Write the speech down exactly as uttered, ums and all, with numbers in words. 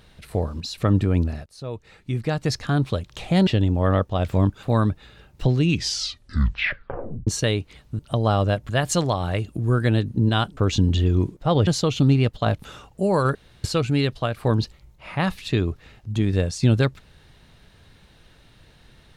platforms from doing that. So you've got this conflict. Can't anymore on our platform form police say, allow that. That's a lie. We're going to not person to publish a social media platform, or social media platforms have to do this. You know, they're